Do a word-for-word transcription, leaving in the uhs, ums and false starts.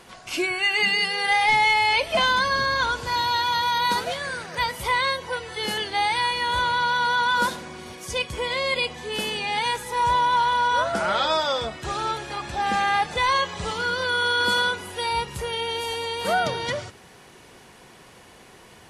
그래요 나면 난 상품 줄래요 시크릿키에서 아. 봄도 화장품 세트